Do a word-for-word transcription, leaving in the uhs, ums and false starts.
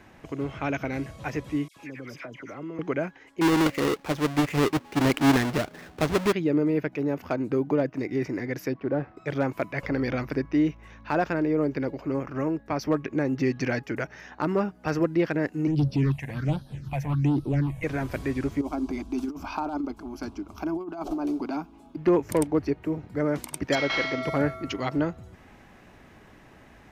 kun haala kanaan asitti na dabarsaa jechuudha. Amma maal godhaa imeelii kee paaswordii kee itti naqii naan jaa. Paaswordii kiyyamamee fakkeenyaaf kan doggoraa itti naqee isin agarsiisa jechuudha. Irraanfadha akka nama irraanfatetti haala kanaan yeroo itti naqu kun wrong password naan jee jira jechuudha. Amma paaswordii kana ni jijjiirra jechuudha. Irraa paaswordii waan irraanfadhee jiruuf yookaan tagadhee jiruuf haaraan bakka buusaa jechuudha. Kana godhuudhaaf maaliin godhaa iddoo forgot jettu gama bitaa irratti argamtu kana ni cuqaafna.